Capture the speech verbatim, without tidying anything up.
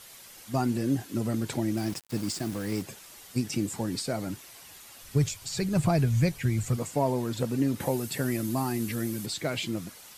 London, November twenty-ninth to December eighth, eighteen forty-seven, which signified a victory for the followers of a new proletarian line during the discussion of